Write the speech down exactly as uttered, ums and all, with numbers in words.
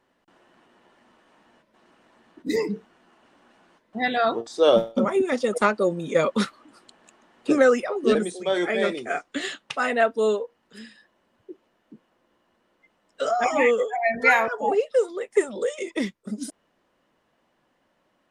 Hello. What's up? Why you got your taco meat out? Really? I'm going Let to sleep. I ain't gonna Pineapple. Oh, pineapple. He just licked his lips.